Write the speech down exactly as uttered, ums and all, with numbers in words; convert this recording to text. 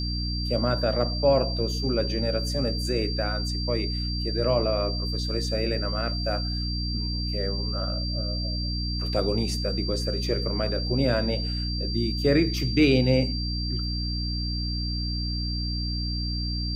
chiamata Rapporto sulla generazione Z, anzi poi chiederò alla professoressa Elena Marta, mh, che è una uh, protagonista di questa ricerca ormai da alcuni anni, eh, di chiarirci bene